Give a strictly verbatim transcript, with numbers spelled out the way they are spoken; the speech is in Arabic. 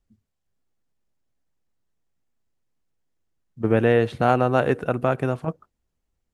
ببلاش؟ لا لا لا، اتقل بقى كده، فكر.